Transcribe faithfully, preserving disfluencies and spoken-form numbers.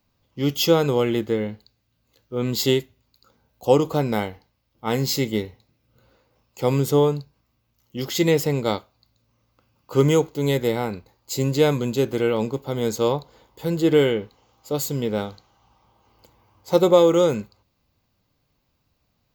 유치한 원리들, 음식, 거룩한 날, 안식일, 겸손, 육신의 생각, 금욕 등에 대한 진지한 문제들을 언급하면서 편지를 썼습니다. 사도 바울은